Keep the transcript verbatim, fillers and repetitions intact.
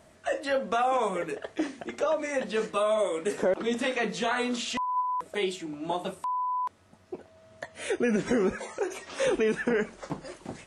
A jabone. You call me a jabone. I'm gonna take a giant shit in your face, you motherfucker. Leave the room. Leave the room.